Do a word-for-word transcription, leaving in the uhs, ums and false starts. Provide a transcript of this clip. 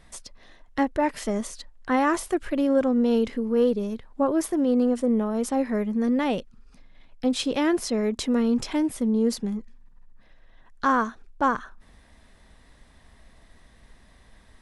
At breakfast, I asked the pretty little maid who waited what was the meaning of the noise I heard in the night, and she answered to my intense amusement, "Ah, bah,